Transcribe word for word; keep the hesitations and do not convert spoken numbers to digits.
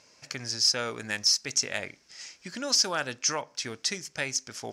seconds or so and then spit it out. You can also add a drop to your toothpaste before